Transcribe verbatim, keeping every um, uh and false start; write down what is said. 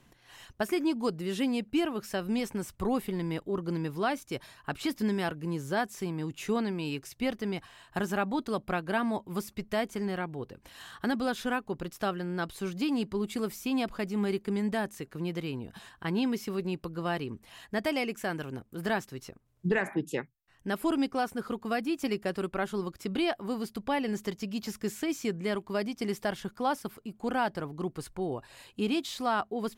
Последний год движение первых совместно с профильными органами власти, общественными организациями, учеными и экспертами разработало программу воспитательной работы. Она была широко представлена на обсуждении и получила все необходимые рекомендации к внедрению. О ней мы сегодня и поговорим. Наталья Александровна, здравствуйте. Здравствуйте. На форуме классных руководителей, который прошел в октябре, вы выступали на стратегической сессии для руководителей старших классов и кураторов групп СПО. И речь шла о воспитательной